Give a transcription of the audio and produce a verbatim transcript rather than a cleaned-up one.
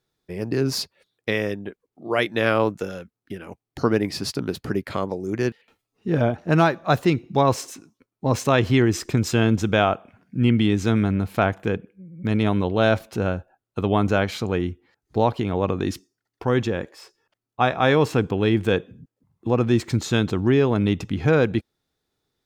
demand is. And right now, the, you know, permitting system is pretty convoluted. Yeah. And I, I think whilst whilst I hear his concerns about NIMBYism and the fact that many on the left uh, are the ones actually blocking a lot of these projects, I, I also believe that a lot of these concerns are real and need to be heard, because